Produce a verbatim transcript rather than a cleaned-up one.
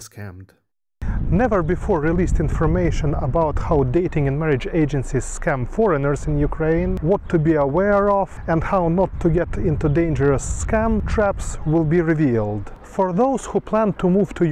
scammed. Never before released information about how dating and marriage agencies scam foreigners in Ukraine, what to be aware of, and how not to get into dangerous scam traps will be revealed. For those who plan to move to